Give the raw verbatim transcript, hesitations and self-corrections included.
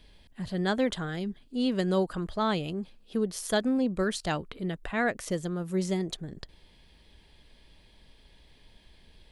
At another time, even though complying, he would suddenly burst out in a paroxysm of resentment.